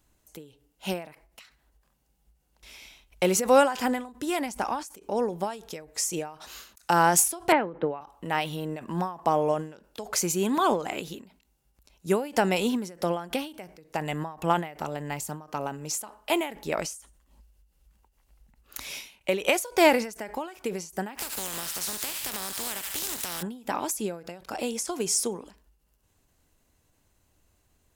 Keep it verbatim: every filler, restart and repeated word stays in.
herkkä. Eli se voi olla, että hänellä on pienestä asti ollut vaikeuksia ää, sopeutua näihin maapallon toksisiin malleihin, joita me ihmiset ollaan kehitetty tänne maaplaneetalle näissä matalammissa energioissa. Eli esoteerisesta ja kollektiivisesta näkökulmasta sun tehtävä on tuoda pintaan niitä asioita, jotka ei sovi sulle.